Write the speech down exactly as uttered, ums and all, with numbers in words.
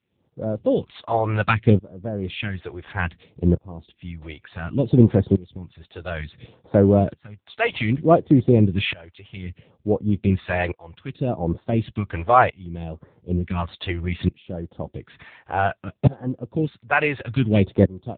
uh, thoughts on the back of uh, various shows that we've had in the past few weeks. Uh, lots of interesting responses to those. So, uh, so stay tuned right through to the end of the show to hear what you've been saying on Twitter, on Facebook, and via email in regards to recent show topics. Uh, and, of course, that is a good way to get in touch